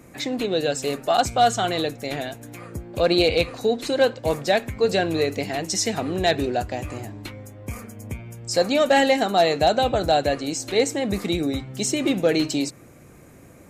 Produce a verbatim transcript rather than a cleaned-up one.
Action की वजह से पास पास आने लगते हैं और ये एक खूबसूरत ऑब्जेक्ट को जन्म देते हैं जिसे हम नेब्यूला कहते हैं। सदियों पहले हमारे दादा परदादा जी स्पेस में बिखरी हुई किसी भी बड़ी चीज